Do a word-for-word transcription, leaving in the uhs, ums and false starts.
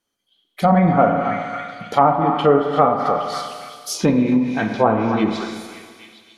Coming home, a party of tourist passed us, singing and playing music.